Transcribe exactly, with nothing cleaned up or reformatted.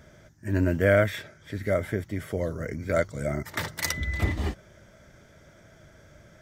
And in the dash, she's got fifty-four right exactly on it.